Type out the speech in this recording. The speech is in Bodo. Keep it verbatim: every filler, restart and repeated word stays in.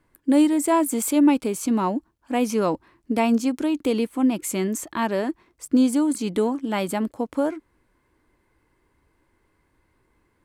नैरोजा जिसे मायथाइसिमाव रायजोआव दाइनजिब्रै टेलिफ'न एक्सचेन्ज आरो स्निजौ जिद' लाइजामख'फोर